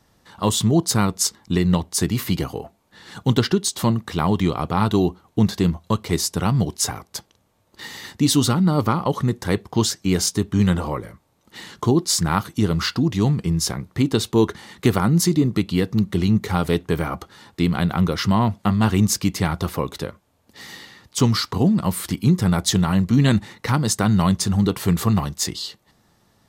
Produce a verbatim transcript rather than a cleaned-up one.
aus Mozarts Le Nozze di Figaro, unterstützt von Claudio Abbado und dem Orchestra Mozart. Die Susanna war auch Netrebkos erste Bühnenrolle. Kurz nach ihrem Studium in Sankt Petersburg gewann sie den begehrten Glinka-Wettbewerb, dem ein Engagement am Mariinsky-Theater folgte. Zum Sprung auf die internationalen Bühnen kam es dann neunzehnhundertfünfundneunzig.